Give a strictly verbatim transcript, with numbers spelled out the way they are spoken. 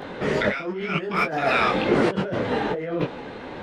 Acá o menino mesmo,